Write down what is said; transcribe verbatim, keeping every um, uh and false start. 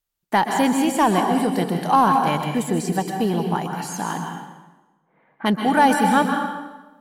että sen sisälle ujutetut aarteet pysyisivät piilopaikassaan. Hän puraisi ham...